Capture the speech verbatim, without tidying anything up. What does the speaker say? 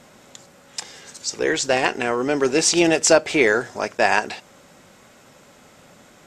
So there's that. Now remember, this unit's up here like that.